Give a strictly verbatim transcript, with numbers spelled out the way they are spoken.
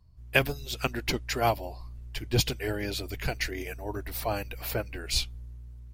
Evans undertook travel to distant areas of the country in order to find offenders.